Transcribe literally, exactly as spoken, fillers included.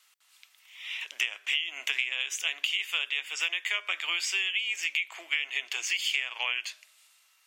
Der Pillendreher ist ein Käfer, der für seine Körpergröße riesige Kugeln hinter sich herrollt.